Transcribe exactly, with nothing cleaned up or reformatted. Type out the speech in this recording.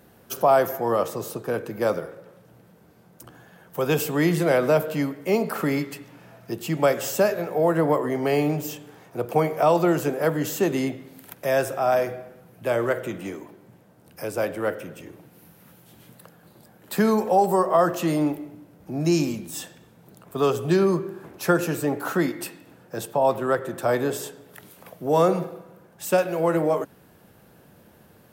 five for us. Let's look at it together. For this reason I left you in Crete, that you might set in order what remains and appoint elders in every city as I directed you. As I directed you. Two overarching needs for those new churches in Crete, as Paul directed Titus. One, set in order what